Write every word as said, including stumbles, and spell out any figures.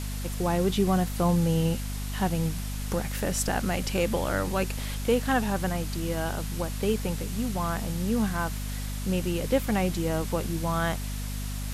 Like, why would you want to film me having breakfast at my table? Or like, they kind of have an idea of what they think that you want, and you have maybe a different idea of what you want.